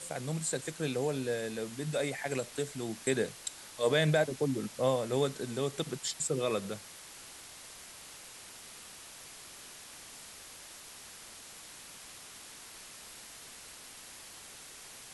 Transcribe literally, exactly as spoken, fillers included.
عندهم لسه الفكر اللي هو اللي بيدوا اي حاجه للطفل وكده. هو باين بقى ده كله، اه اللي هو اللي هو الطب التشخيص الغلط ده.